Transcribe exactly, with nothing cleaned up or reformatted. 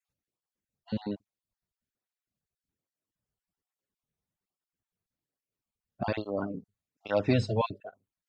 إمم. أيوه، أيوه. بيبقى في إصابات يعني.